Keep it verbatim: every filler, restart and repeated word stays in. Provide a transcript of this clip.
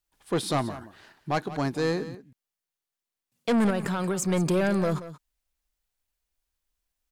For summer, Michael Puente. Illinois Congressman Darren Lowe.